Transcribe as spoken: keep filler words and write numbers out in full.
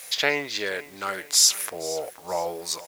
Exchange your notes for roles